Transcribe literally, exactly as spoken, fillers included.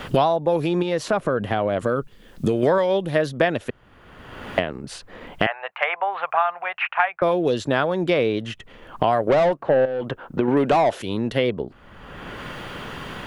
While Bohemia suffered, however, the world has benefited, and the tables upon which Tycho was now engaged are well called the Rudolphine tables.